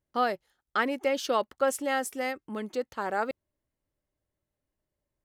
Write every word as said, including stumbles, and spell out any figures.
हय आनी तें शॉप कसलें आसलें म्हणचे थारावीक